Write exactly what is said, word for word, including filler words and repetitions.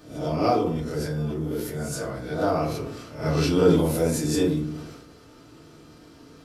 Da un lato un presente del gruppo del finanziamento e dall'altro una procedura di conferenza di servizi